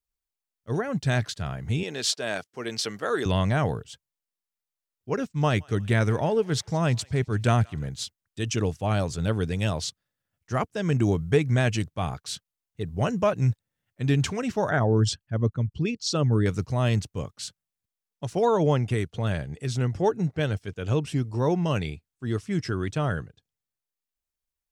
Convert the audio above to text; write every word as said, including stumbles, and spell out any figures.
Around tax time, he and his staff put in some very long hours. What if Mike could gather all of his clients' paper documents, digital files, and everything else, drop them into a big magic box, hit one button, and in twenty-four hours have a complete summary of the client's books? A four oh one k plan is an important benefit that helps you grow money for your future retirement.